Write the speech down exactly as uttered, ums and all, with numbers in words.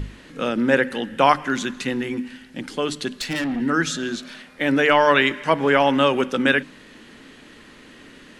uh, medical doctors attending and close to ten nurses, and they already probably all know what the medical